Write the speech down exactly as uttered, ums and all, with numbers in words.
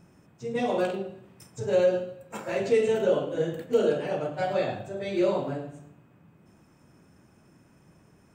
今天我们这个来接车的我们的个人还有我们单位啊，这边有我们